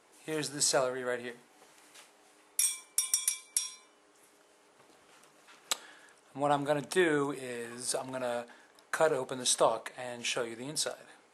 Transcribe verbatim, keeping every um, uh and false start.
Here's the celery right here. And what I'm going to do is I'm going to cut open the stalk and show you the inside.